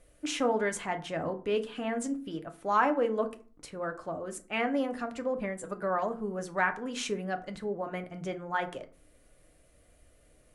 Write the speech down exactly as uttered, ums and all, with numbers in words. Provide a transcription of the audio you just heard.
shoulders had Jo, big hands and feet, a flyaway look to her clothes, and the uncomfortable appearance of a girl who was rapidly shooting up into a woman and didn't like it.